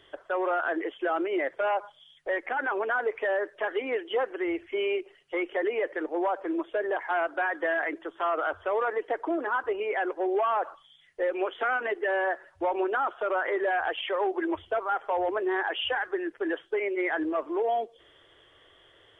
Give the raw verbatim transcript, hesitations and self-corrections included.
الثورة الإسلامية. فكان هنالك تغيير جذري في هيكلية القوات المسلحة بعد انتصار الثورة، لتكون هذه القوات مساندة ومناصرة إلى الشعوب المستضعفة ومنها الشعب الفلسطيني المظلوم.